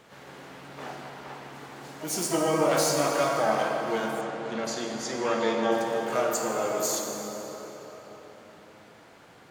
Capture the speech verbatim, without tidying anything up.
This is the one that I snuck up on it with, you know, so you can see where I made multiple cuts when I was